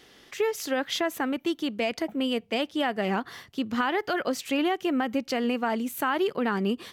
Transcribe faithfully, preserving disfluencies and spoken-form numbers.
राष्ट्रीय सुरक्षा समिति की बैठक में यह तय किया गया कि भारत और ऑस्ट्रेलिया के मध्य चलने वाली सारी उड़ानें